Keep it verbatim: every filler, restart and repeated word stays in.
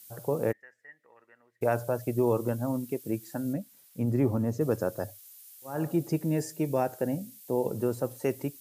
को adjacent organ, उसके आसपास के जो ऑर्गन है उनके फ्रिक्शन में इंजरी होने से बचाता है। वॉल की थिकनेस की बात करें तो जो सबसे थिक